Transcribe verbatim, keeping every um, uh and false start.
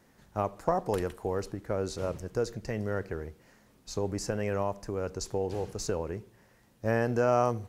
Uh, properly, of course, because uh, it does contain mercury. So we'll be sending it off to a disposal facility. And um,